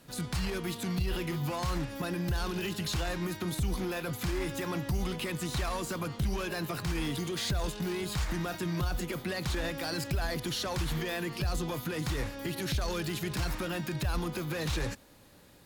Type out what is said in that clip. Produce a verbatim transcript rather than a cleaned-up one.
Zu dir hab ich Turniere gewonnen. Meinen Namen richtig schreiben ist beim Suchen leider Pflicht. Ja, man Google kennt sich aus, aber du halt einfach nicht. Du durchschaust mich wie Mathematiker Blackjack. Alles gleich, durchschau dich wie eine Glasoberfläche. Ich durchschaue dich wie transparente Darmunterwäsche.